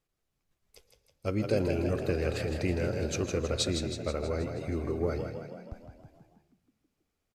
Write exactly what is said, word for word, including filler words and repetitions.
Habita en el norte de Argentina, el sur de Brasil, Paraguay y Uruguay.